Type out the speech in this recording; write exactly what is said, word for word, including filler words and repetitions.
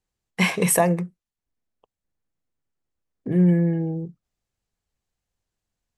Exacto. Mm,